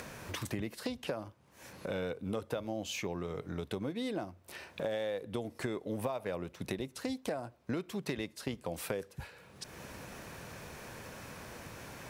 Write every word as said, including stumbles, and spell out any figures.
tout électrique, euh, notamment sur l'automobile. Donc euh, on va vers le tout électrique. Le tout électrique, en fait,